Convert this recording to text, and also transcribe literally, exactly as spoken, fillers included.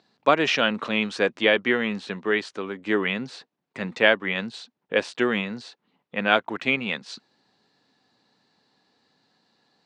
Bodichon claims that the Iberians embraced the Ligurians, Cantabrians, Asturians, and Aquitanians.